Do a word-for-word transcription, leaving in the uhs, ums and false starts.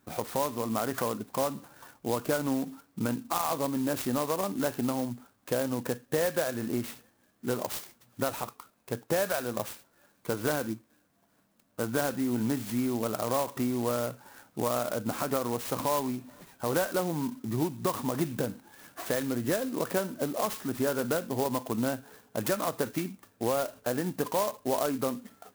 الحفاظ والمعرفة والإتقان، وكانوا من أعظم الناس نظرا، لكنهم كانوا كالتابع للإيش؟ للأصل. ده الحق، كالتابع للأصل، كالذهبي الذهبي والمزي والعراقي وابن حجر والسخاوي. هؤلاء لهم جهود ضخمة جدا في علم الرجال، وكان الأصل في هذا الباب هو ما قلناه: الجمع والترتيب والانتقاء، وأيضا